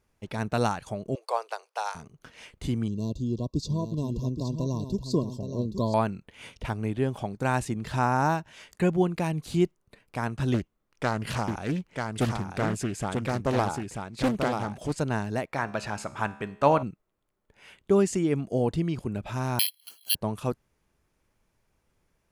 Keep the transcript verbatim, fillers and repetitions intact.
ในการตลาดขององค์กรต่างๆที่มีหน้าที่รับผิดชอบงานทางการตลาดทุกส่วนขององค์กรทั้งในเรื่องของตราสินค้ากระบวนการคิดการผลิตการขายการจนถึงการสื่อสารการตลาดเช่นการทำโฆษณาและการประชาสัมพันธ์เป็นต้นโดย ซี เอ็ม โอ ที่มีคุณภาพต้องเข้า